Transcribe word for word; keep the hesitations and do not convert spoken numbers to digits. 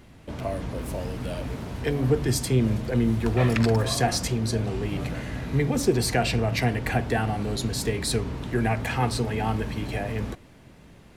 Power play followed that. And with this team, I mean, you're one of the more assessed teams in the league. I mean, what's the discussion about trying to cut down on those mistakes so you're not constantly on the P K? And